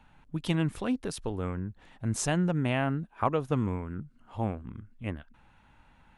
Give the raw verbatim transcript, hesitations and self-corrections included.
We can inflate this balloon and send the man out of the moon home in it.